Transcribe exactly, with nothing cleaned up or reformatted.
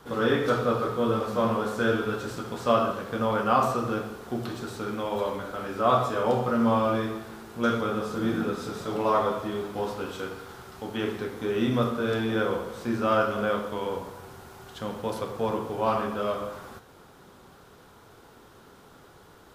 projekata, tako da nas stvarno veseli da će se posaditi neke nove nasade, kupit će se nova mehanizacija, oprema, ali lepo je da se vidi da će se ulagati u postojeće objekte koje imate i evo, svi zajedno nekako ćemo poslati poruku vani da